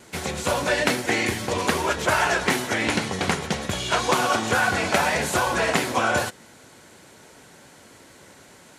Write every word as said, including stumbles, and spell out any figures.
So many people who are trying to be free, and while I'm traveling I hear so many words.